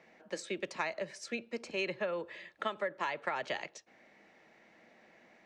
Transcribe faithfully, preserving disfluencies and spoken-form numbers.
the sweet potato, sweet potato comfort pie project.